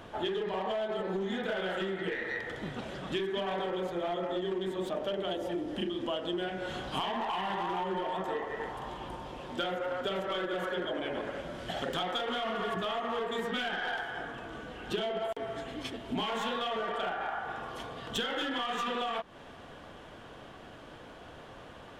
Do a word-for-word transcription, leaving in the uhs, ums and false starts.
ये जो बाबा जमहूरियत है रहीम के, जिसको आज और सदारत दी उन्नीस सौ सत्तर का इसी पीपल्स पार्टी में, हम आज नौ वहाँ थे दस दस बाई दस के कमरे में, अठहत्तर में और हिंदुस्तान में इक्कीस में जब मार्शल लॉ होता है, जब भी मार्शल लॉ